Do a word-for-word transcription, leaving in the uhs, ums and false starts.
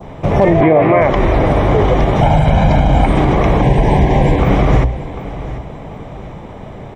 คนเยอะมาก